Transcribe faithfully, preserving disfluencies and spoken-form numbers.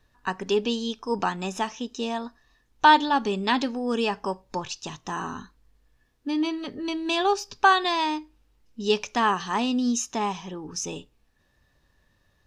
a kdyby jí Kuba nezachytil, padla by na dvůr jako podťatá. Mi, mi, mi, milost, pane, jektá Hajený z té hrůzy.